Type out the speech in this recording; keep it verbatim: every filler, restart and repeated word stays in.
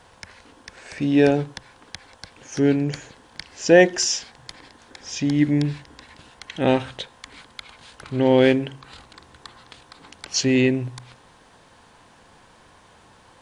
vier, fünf, sechs, sieben, acht, neun, zehn,